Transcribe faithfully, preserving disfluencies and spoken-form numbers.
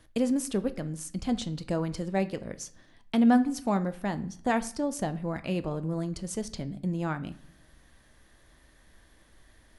It is Mister Wickham's intention to go into the regulars, and among his former friends there are still some who are able and willing to assist him in the army.